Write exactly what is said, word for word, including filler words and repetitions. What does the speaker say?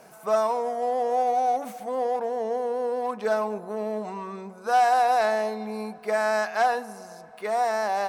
وَأَحْفَرُوا فُرُوجَهُمْ ذَلِكَ أَزْكَى